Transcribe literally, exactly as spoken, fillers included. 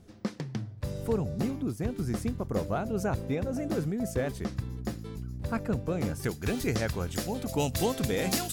Foram mil duzentos e cinco aprovados apenas em dois mil e sete. A campanha seu grande recorde ponto com ponto br é um